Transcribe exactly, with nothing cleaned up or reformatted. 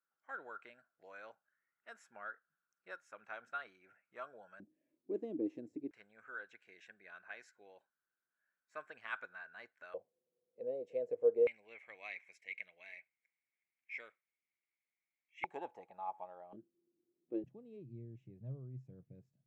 hardworking, loyal, and smart, yet sometimes naive, young woman with ambitions to continue her education beyond high school. Something happened that night, though, and any chance of her getting to live her life was taken away. Sure, she could have taken off on her own, but in twenty-eight years she has never resurfaced,